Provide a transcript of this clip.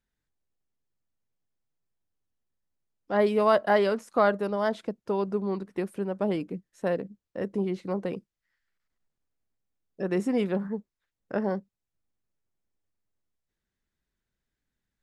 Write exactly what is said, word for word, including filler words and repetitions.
Aí eu, aí eu discordo, eu não acho que é todo mundo que tem o frio na barriga. Sério. É, tem gente que não tem. É desse nível. Aham.